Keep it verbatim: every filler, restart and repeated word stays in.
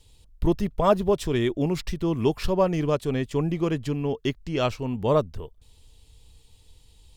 প্রতি পাঁচ বছরে অনুষ্ঠিত লোকসভা নির্বাচনে চণ্ডীগড়ের জন্য একটি আসন বরাদ্দ।